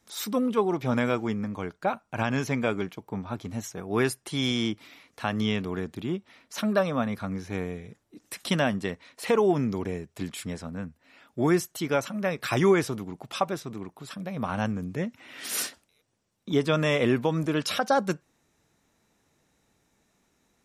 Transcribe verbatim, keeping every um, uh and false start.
수동적으로 변해가고 있는 걸까라는 생각을 조금 하긴 했어요. 오에스티 단위의 노래들이 상당히 많이 강세, 특히나 이제 새로운 노래들 중에서는 오에스티가 상당히 가요에서도 그렇고 팝에서도 그렇고 상당히 많았는데 예전에 앨범들을 찾아 듣